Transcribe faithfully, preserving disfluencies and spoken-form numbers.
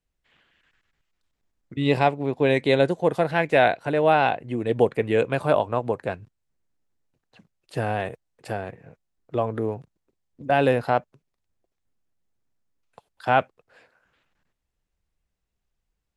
มีครับคุยคุยในเกมแล้วทุกคนค่อนข้างจะเขาเรียกว่าอยู่ในบทกันเยอะไม่ค่อยออกนอกบทกันใช่ใช่ลองดูได้เลยครับครับ